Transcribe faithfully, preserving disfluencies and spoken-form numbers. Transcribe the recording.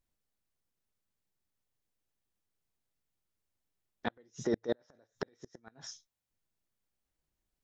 A ver si te enteras a las trece semanas.